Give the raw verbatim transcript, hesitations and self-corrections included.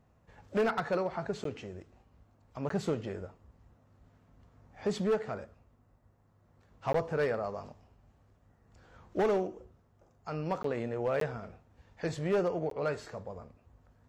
dhinaca kale waxaa ka soo jeeday ama ka soo jeeda xisbiyo kale haba tira yaraadaano walow aan maqlaynay waayahan xisbiyada ugu culayska badan